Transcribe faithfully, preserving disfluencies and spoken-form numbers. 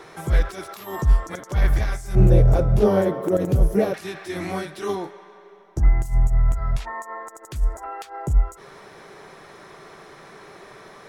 В этот круг мы повязаны одной игрой, но вряд ли ты мой друг.